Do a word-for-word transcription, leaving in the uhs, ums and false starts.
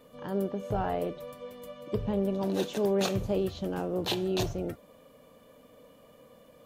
and decide, depending on which orientation I will be using